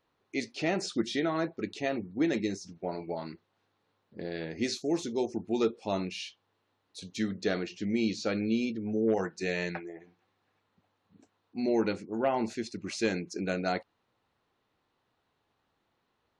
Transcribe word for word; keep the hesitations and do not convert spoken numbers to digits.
it can't switch in on it, but it can win against it one-on-one. Uh, he's forced to go for Bullet Punch to do damage to me, so I need more than more than around fifty percent, and then I